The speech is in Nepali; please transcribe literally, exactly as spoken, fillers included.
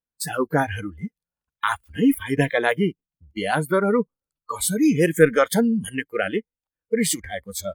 साहुकारहरूले आफ्नै फाइदाका लागि ब्याज दरहरू कसरी हेरफेर गर्छन् भन्ने कुराले रिस उठाएको छ।